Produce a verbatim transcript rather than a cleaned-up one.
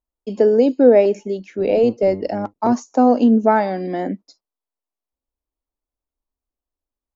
He deliberately created a hostile environment.